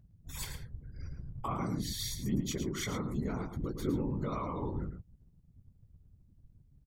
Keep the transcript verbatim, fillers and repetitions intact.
Azi, zice ușa viat, bătrânul gaur.